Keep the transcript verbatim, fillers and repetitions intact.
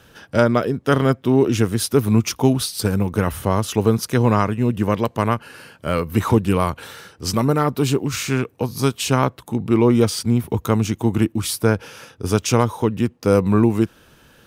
na internetu, že vy jste vnučkou scénografa Slovenského národního divadla pana Vychodila. Znamená to, že už od začátku bylo jasný v okamžiku, kdy už jste začala chodit mluvit